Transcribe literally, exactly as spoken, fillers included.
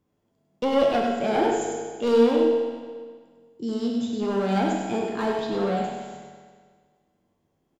A X S, A E T O S, and I P O S.